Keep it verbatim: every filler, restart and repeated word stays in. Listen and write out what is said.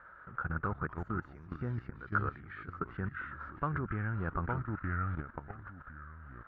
可能都会独自行先行的隔离十四天，帮助别人也帮助别人也帮助别人也